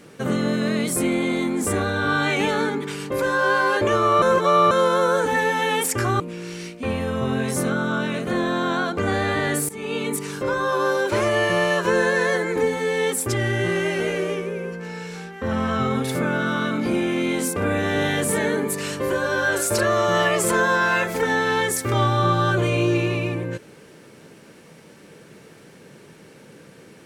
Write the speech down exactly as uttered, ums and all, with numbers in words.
In Zion, the noblest call. Yours are the blessings of heaven this day. Out from his presence, the stars are fast falling.